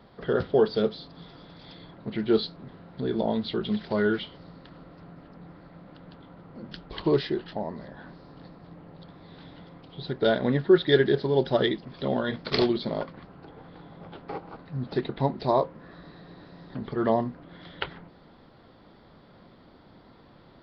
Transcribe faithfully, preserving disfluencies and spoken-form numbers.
a pair of forceps, which are just really long surgeon's pliers. Push it on there. Just like that. And when you first get it, it's a little tight. Don't worry, it'll loosen up. And you take your pump top and put it on.